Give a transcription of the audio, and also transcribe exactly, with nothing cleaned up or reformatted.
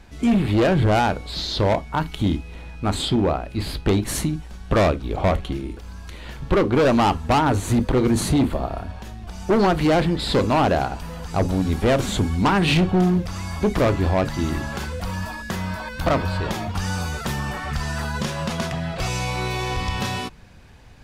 e viajar só aqui, na sua Space Prog Rock. Programa Base Progressiva, uma viagem sonora ao universo mágico do prog rock para você.